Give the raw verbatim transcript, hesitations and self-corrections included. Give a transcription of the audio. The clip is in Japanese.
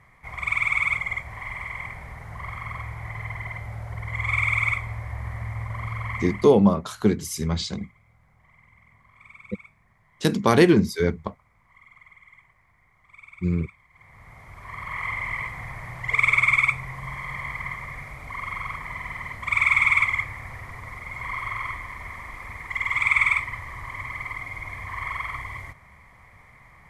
って言うと、まあ、隠れて吸いましたね。ちゃんとバレるんですよ、やっぱ。うん。